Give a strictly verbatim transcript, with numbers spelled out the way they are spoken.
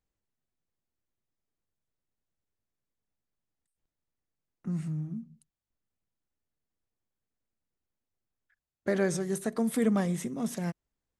Ujú. Pero eso ya está confirmadísimo, o sea.